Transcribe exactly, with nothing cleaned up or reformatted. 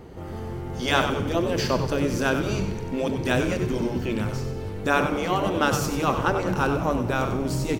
یهودیان شابتای زوی مدعی دروغین است. در میان مسیحا همین الان در روسیه